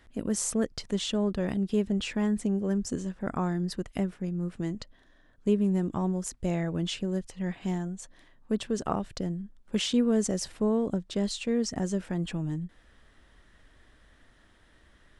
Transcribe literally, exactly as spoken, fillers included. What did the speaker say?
It was slit to the shoulder and gave entrancing glimpses of her arms with every movement, leaving them almost bare when she lifted her hands, which was often, for she was as full of gestures as a Frenchwoman.